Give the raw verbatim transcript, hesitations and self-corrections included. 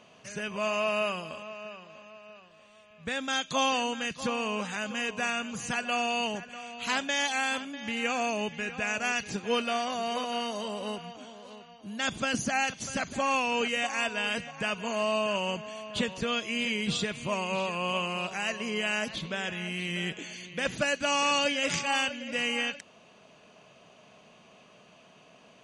سوا به مقام تو همه دم سلام، همه انبیا به درت غلام. نفست صفای علت دوام، که تو ای شفا علی اکبری. به فدای خنده